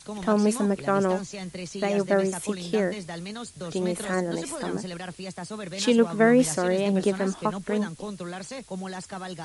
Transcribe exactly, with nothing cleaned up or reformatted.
Tell Mister McDonald that you're very sick here, putting his hand on his stomach. She looked very sorry and gave him hot drink.